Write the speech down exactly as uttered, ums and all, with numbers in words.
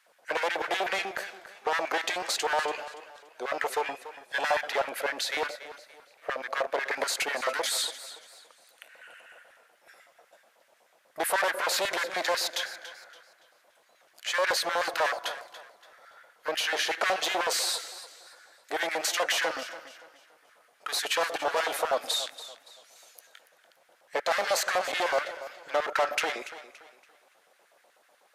And a very good evening, warm greetings to all the wonderful elite young friends here from the corporate industry and others. Before I proceed, let me just share a small thought. When Shri Srikanth ji was giving instruction to switch off the mobile phones, a time has come here in our country